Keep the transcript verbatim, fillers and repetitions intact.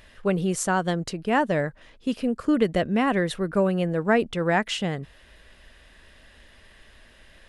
When he saw them together, he concluded that matters were going in the right direction.